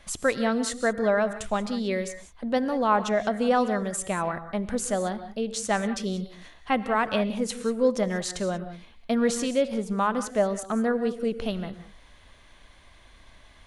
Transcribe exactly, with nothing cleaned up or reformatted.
Sprit, young scribbler of twenty years, had been the lodger of the elder Miss Gower, and Priscilla, aged seventeen, had brought in his frugal dinners to him, and receipted his modest bills on their weekly payment.